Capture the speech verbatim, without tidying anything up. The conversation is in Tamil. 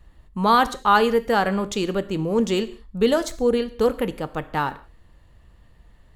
மார்ச் ஆயிரத்து அறுநூற்று இருபத்தி மூன்றில் பிலோச்பூரில் தோற்கடிக்கப்பட்டார்.